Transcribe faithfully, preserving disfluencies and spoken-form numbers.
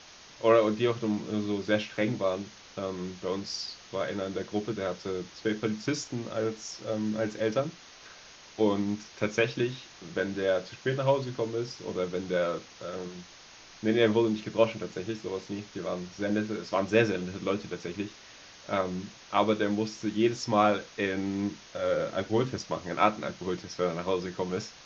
Oder und die auch so sehr streng waren. Ähm, bei uns war einer in der Gruppe, der hatte zwei Polizisten als, ähm, als Eltern. Und tatsächlich, wenn der zu spät nach Hause gekommen ist oder wenn der, ähm, nee, nee, er wurde nicht gedroschen tatsächlich, sowas nie. Die waren sehr nette, es waren sehr, sehr nette Leute tatsächlich. Ähm, aber der musste jedes Mal in äh, Alkoholtest machen, einen Atemalkoholtest, wenn er nach Hause gekommen ist.